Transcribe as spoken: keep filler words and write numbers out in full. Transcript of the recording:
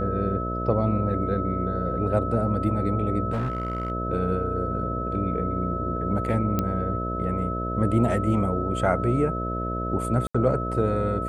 آه، طبعا ال- ال- الغردقة مدينة جميلة جدا. آه، ال- ال- المكان آه، يعني مدينة قديمة وشعبية، وفي نفس الوقت آه،